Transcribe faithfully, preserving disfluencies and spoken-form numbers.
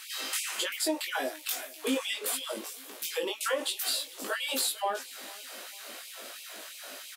Jackson Kayak, we make fun. Bending branches, pretty smart.